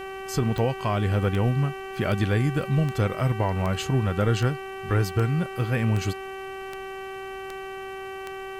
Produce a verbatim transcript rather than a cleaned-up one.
المتوقع لهذا اليوم: في أديلايد ممطر أربعة وعشرين درجة، بريسبن غائم جزء